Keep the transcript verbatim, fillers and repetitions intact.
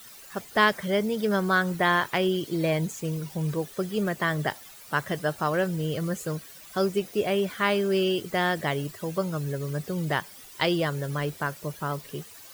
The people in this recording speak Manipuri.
ꯍꯞꯇꯥ ꯈꯔꯅꯤꯒꯤ ꯃꯃꯥꯡꯗ ꯑꯩ ꯂꯦꯟꯁꯤꯡ ꯍꯣꯡꯗꯣꯛꯄꯒꯤ ꯃꯇꯥꯡꯗ ꯄꯥꯈꯠꯄ ꯐꯥꯎꯔꯝꯃꯤ ꯑꯃꯁꯨꯡ ꯍꯧꯖꯤꯛꯇꯤ ꯑꯩ ꯍꯥꯏꯋꯦꯗ ꯒꯥꯔꯤ ꯊꯧꯕ ꯉꯝꯂꯕ ꯃꯇꯨꯡꯗ ꯑꯩ ꯌꯥꯝꯅ ꯃꯥꯏ ꯄꯥꯛꯄ ꯐꯥꯎꯈꯤ꯫